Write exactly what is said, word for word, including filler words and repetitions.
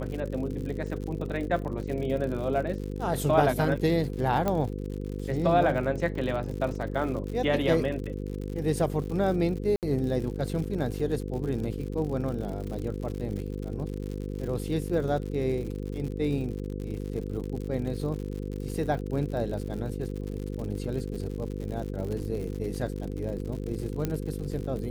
Imagínate, multiplica ese punto treinta por los cien millones de dólares. Ah, eso es bastante, claro. Es sí, toda ¿no? la ganancia que le vas a estar sacando Fíjate diariamente. Que, que desafortunadamente la educación financiera es pobre en México, bueno, en la mayor parte de mexicanos, pero sí es verdad que gente que se preocupa en eso, sí se da cuenta de las ganancias exponenciales que se puede obtener a través de, de esas cantidades, ¿no? Que dices, bueno, es que son centavos,